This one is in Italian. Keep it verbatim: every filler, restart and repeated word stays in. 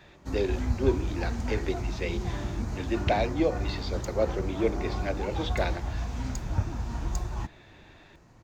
del duemilaventisei. Nel dettaglio, i sessantaquattro milioni destinati alla Toscana